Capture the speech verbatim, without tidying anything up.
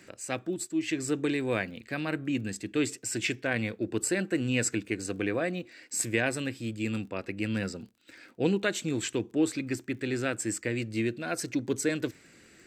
сопутствующих заболеваний, коморбидности, то есть сочетание у пациента нескольких заболеваний, связанных единым патогенезом. Он уточнил, что после госпитализации с ковид девятнадцать у пациентов